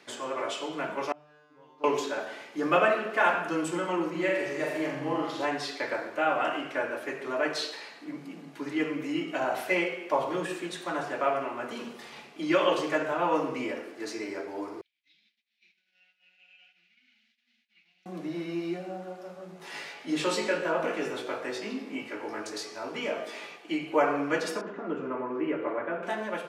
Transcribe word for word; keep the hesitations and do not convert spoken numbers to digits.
cançó de Bressó, una cosa molt dolça. I em va venir al cap doncs, una melodia que ja feia molts anys que cantava i que de fet la vaig, podríem dir, fer pels meus fills quan es llevaven al matí. I jo els hi cantava bon dia i els hi deia bon dia. I això s'hi cantava perquè es despertessin i que comencessin el dia. I quan vaig estar buscant una melodia per la cantanya vaig